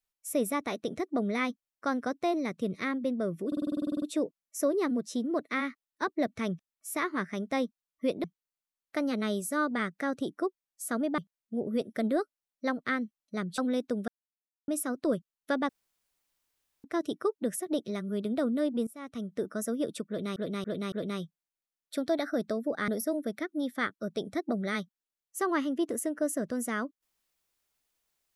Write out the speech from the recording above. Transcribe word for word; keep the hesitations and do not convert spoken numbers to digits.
xảy ra tại Tỉnh Thất Bồng Lai, còn có tên là Thiền Am bên bờ vũ trụ, số nhà một chín một A, ấp Lập Thành, xã Hòa Khánh Tây, huyện Đức. Căn nhà này do bà Cao Thị Cúc, sáu mươi bảy, ngụ huyện Cần Đước, Long An, làm cho ông Lê Tùng Vân, ba mươi sáu tuổi, và bà Cao Thị Cúc được xác định là người đứng đầu nơi biến ra thành tự có dấu hiệu trục lợi này, lợi này, lợi này, lợi này. Chúng tôi đã khởi tố vụ án nội dung với các nghi phạm ở Tỉnh Thất Bồng Lai. Do ngoài hành vi tự xưng cơ sở tôn giáo,